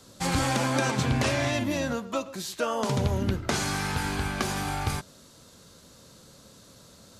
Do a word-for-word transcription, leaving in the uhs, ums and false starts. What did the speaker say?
Got your name in a book of stone.